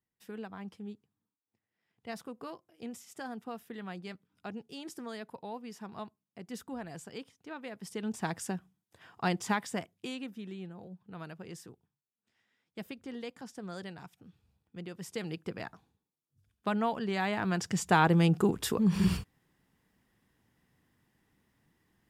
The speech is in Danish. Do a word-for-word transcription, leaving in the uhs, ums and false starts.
følte, der var en kemi. Da jeg skulle gå, insisterede han på at følge mig hjem, og den eneste måde, jeg kunne overbevise ham om, at det skulle han altså ikke, det var ved at bestille en taxa. Og en taxa er ikke billig i Norge, når man er på S U. Jeg fik det lækreste mad den aften, men det var bestemt ikke det værd. Hvornår lærer jeg, at man skal starte med en god tur?